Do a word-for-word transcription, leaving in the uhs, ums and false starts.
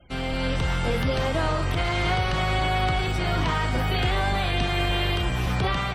Is it okay?